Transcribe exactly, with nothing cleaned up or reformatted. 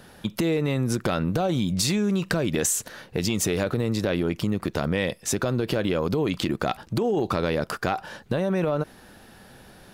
未定年図鑑だいじゅうにかいです。人生ひゃくねん時代を生き抜くため、セカンドキャリアをどう生きるか、どう輝くか、悩めるあなた